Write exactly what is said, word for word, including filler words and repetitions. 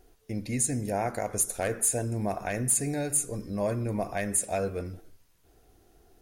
In diesem Jahr gab es dreizehn Nummer-eins-Singles und neun Nummer-eins-Alben.